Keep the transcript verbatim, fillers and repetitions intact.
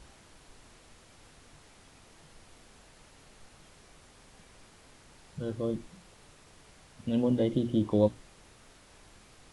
Rồi thôi, cái môn đấy thì thì cố